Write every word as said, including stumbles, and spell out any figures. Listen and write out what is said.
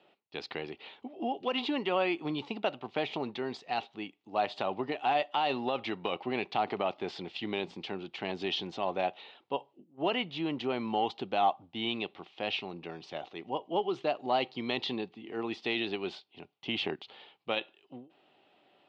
Just crazy. What did you enjoy when you think about the professional endurance athlete lifestyle? We're gonna, I, I loved your book. We're going to talk about this in a few minutes in terms of transitions, all that. But what did you enjoy most about being a professional endurance athlete? What what was that like? You mentioned at the early stages it was, you know, t-shirts. But